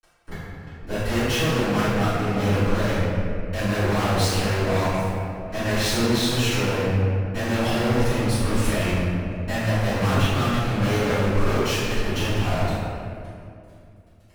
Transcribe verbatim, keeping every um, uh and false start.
that their children might not be made a prey, and their wives carried off, and their cities destroyed, and their holy things profaned, and that they might not be made a reproach to the Gentiles.